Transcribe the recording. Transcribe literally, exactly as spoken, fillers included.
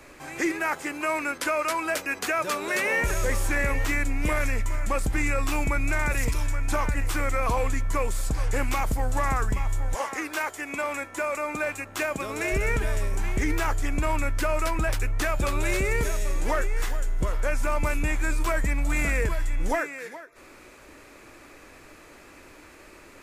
He knocking on the door, don't let the devil in. They say I'm getting money, must be Illuminati. Talking to the Holy Ghost in my Ferrari. He knocking on the door, don't let the devil in. He knocking on the door, don't let the devil in. Work, that's all my niggas working with. Work.